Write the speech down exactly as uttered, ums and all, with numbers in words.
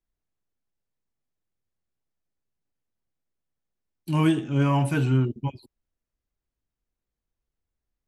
Oui, oui, en fait, je,